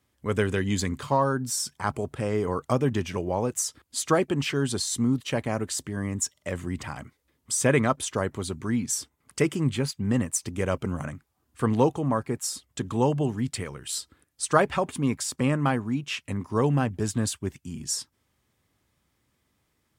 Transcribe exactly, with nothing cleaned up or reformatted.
Whether they're using cards, Apple Pay, or other digital wallets, Stripe ensures a smooth checkout experience every time. Setting up Stripe was a breeze, taking just minutes to get up and running. From local markets to global retailers, Stripe helped me expand my reach and grow my business with ease.